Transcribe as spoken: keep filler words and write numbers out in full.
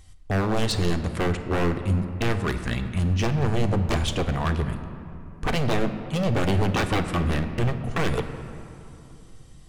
always had the first word in everything and generally the best of an argument, putting down anybody who differed from him in a crowd.